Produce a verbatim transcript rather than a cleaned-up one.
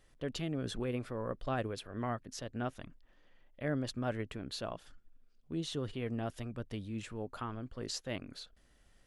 D'Artagnan was waiting for a reply to his remark and said nothing. Aramis muttered to himself, "We shall hear nothing but the usual commonplace things."